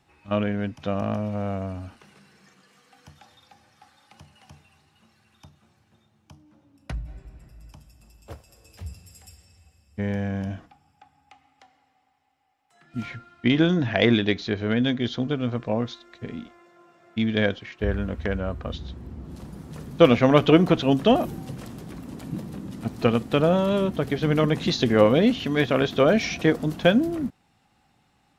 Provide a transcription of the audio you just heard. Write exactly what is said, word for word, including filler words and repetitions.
Auto Inventar. Okay. Die spielen Heilelixier. Verwendung, Gesundheit und Verbrauchst K I. Die wiederherzustellen. Okay, na, passt. So, dann schauen wir noch drüben kurz runter. Da, da, da, da. Da gibt es nämlich noch eine Kiste, glaube ich. Wenn mich alles täuscht. Hier unten.